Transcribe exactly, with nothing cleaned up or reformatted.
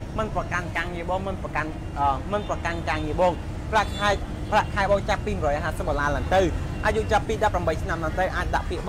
มันประกันกลางยี่บงมันประกันเอ่อมันประกันกลางยี่บงพระไทยพระไทยบงจับปีนร้อยห้าสิบล้านหลังตื้ออายุจับปีได้ประมาณนำหลังตื้ออาจดับปี